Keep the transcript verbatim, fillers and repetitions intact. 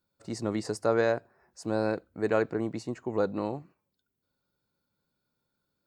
V té nové sestavě jsme vydali první písničku v lednu